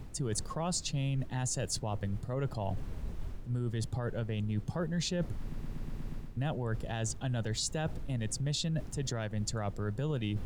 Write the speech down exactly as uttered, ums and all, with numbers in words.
to its cross-chain asset swapping protocol. The move is part of a new partnership network as another step in its mission to drive interoperability